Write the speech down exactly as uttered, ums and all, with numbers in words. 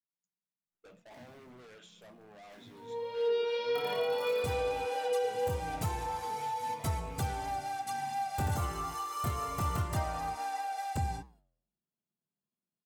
The following list summarizes